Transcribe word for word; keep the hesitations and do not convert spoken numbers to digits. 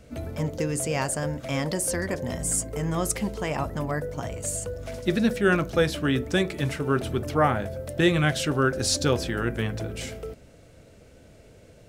enthusiasm, and assertiveness, and those can play out in the workplace. Even if you're in a place where you'd think introverts would thrive, being an extrovert is still to your advantage.